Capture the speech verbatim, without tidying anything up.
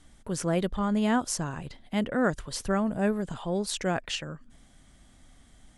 was laid upon the outside, and earth was thrown over the whole structure.